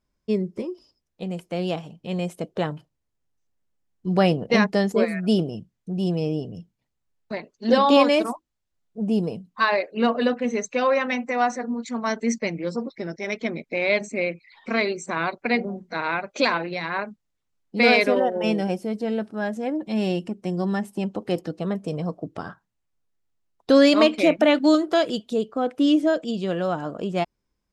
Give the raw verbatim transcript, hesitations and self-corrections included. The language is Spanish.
Ente. en este viaje, en este plan. Bueno, De entonces acuerdo. dime, dime, dime. Bueno, Tú lo tienes, otro, dime. a ver, lo, lo que sí es que obviamente va a ser mucho más dispendioso porque uno tiene que meterse, revisar, preguntar, clavear, No, eso es lo pero menos, eso yo lo puedo hacer, eh, que tengo más tiempo que tú que mantienes ocupada. Tú dime qué ok. pregunto y qué cotizo y yo lo hago. Y ya